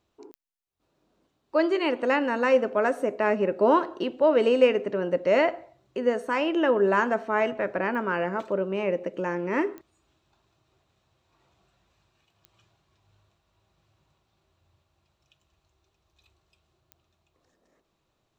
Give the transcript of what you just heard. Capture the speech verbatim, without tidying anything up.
கொஞ்ச நேரத்தில் நல்லா இது போல் செட் ஆகியிருக்கும். இப்போது வெளியில் எடுத்துகிட்டு வந்துட்டு இது சைடில் உள்ள அந்த ஃபாயில் பேப்பரை நம்ம அழகாக பொறுமையாக எடுத்துக்கலாங்க.